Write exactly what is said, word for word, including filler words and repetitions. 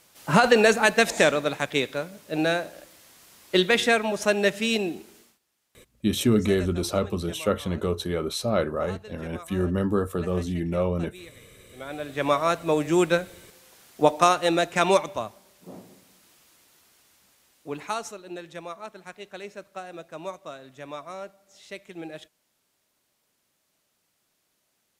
هذا النزعة تفترض الحقيقة أن البشر مصنفين. Yeshua gave the disciples instruction to go to the other side, right? And if you remember, for those of you who know, and if معنى الجماعات موجودة وقائمة كمعطى. والحاصل أن الجماعات الحقيقة ليست قائمة كمعطى، الجماعات شكل من أشكال